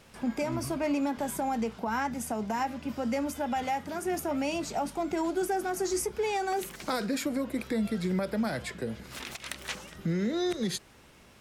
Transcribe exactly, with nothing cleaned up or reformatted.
Um tema sobre alimentação adequada e saudável que podemos trabalhar transversalmente aos conteúdos das nossas disciplinas. Ah, deixa eu ver o que, que tem aqui de matemática. Hum,